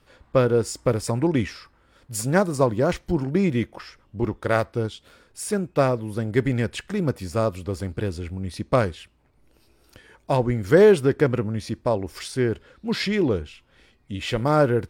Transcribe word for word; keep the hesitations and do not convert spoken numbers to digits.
para a separação do lixo, desenhadas, aliás, por líricos burocratas sentados em gabinetes climatizados das empresas municipais. Ao invés da Câmara Municipal oferecer mochilas e chamar